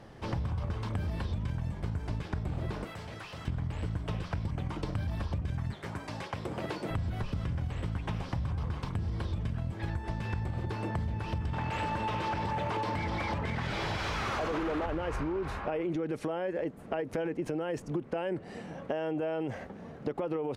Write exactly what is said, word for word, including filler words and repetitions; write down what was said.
Nice mood. I enjoyed the flight. I, I felt it, it's a nice, good time, and then the quadro was